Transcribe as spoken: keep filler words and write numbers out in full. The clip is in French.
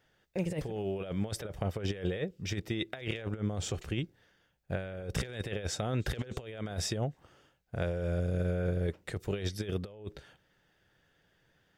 Exactement. Pour la, moi, c'était la première fois que j'y allais. J'ai été agréablement surpris. Euh, très intéressant, une très belle programmation. Euh, que pourrais-je dire d'autre?